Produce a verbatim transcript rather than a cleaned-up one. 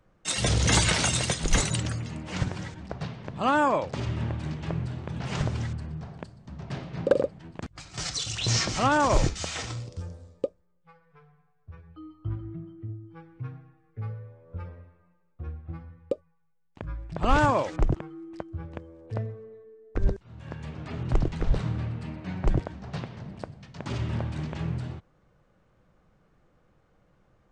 Hello? Hello? Hello?